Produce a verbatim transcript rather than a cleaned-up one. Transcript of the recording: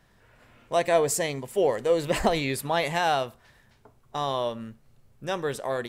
like I was saying before, those values might have um, numbers already